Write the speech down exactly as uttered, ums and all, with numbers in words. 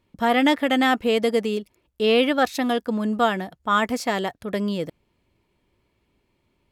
ഭരണഘടനാ ഭേദഗതിയിൽ ഏഴ് വർഷങ്ങൾക്ക് മുൻപാണ് പാഠശാല തുടങ്ങിയത്